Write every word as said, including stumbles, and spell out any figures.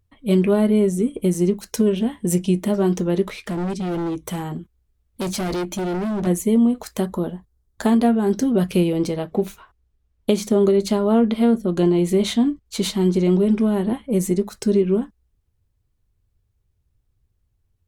endwara ezi ezirikuturra zikiita abantu barikuhika miliyoni itaano, ekyareetiire n'emibazi emwe kutakora kandi abantu bakeyongyera kufa. Ekitongore kya World Health Organization kishangire ngu endwara ezirikuturirwa